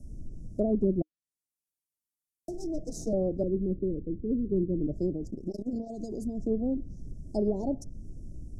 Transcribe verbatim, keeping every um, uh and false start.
But I did like I didn't hit the show that was my favorite. Like, Dungeons and Dragons are my favorites, but Lightning Rod that was my favorite. A lot of